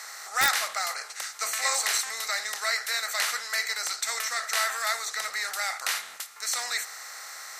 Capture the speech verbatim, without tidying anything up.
rap about it. The flow so smooth, I knew right then if I couldn't make it as a tow truck driver, I was going to be a rapper. This only